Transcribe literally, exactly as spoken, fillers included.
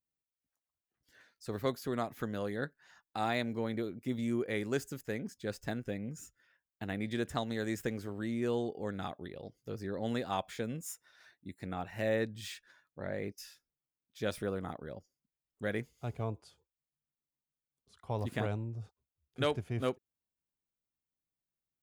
So for folks who are not familiar, I am going to give you a list of things, just ten things, and I need you to tell me, are these things real or not real? Those are your only options. You cannot hedge, right? Just real or not real. Ready? I can't. Let's call a you friend. Nope, nope.